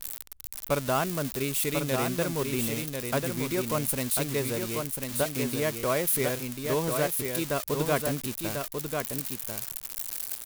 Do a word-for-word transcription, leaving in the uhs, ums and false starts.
ਪ੍ਰਧਾਨ ਮੰਤਰੀ ਸ਼੍ਰੀ ਨਰਿੰਦਰ ਮੋਦੀ ਨੇ ਅੱਜ ਵੀਡੀਓ ਕਾਨਫਰੰਸਿੰਗ ਦੇ ਜ਼ਰੀਏ ਦਾ ਇੰਡੀਆ ਟੌਏ ਫੇਅਰ ਦੋ ਹਜ਼ਾਰ ਇੱਕੀ ਦਾ ਉਦਘਾਟਨ ਕੀਤਾ।